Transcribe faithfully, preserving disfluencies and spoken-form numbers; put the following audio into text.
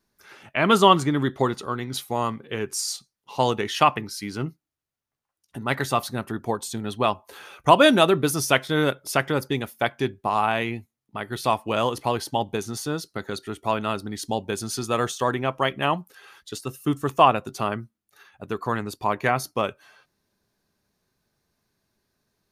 Amazon is going to report its earnings from its holiday shopping season, and Microsoft's going to have to report soon as well. Probably another business sector sector that's being affected by Microsoft well is probably small businesses, because there's probably not as many small businesses that are starting up right now. Just the food for thought at the time, at the recording of this podcast. But